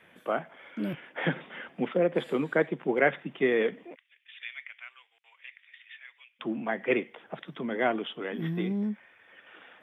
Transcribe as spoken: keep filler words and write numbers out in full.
Ναι. Μου φέρατε στο νου κάτι που γράφτηκε σε ένα κατάλογο έκθεσης έργων του Μαγκρίτ, αυτού του μεγάλου σουρεαλιστή. Mm.